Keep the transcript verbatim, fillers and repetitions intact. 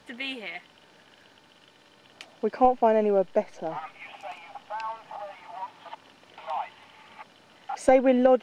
To be here. We can't find anywhere better. Um, you say you found where you want to light. Say we're lodged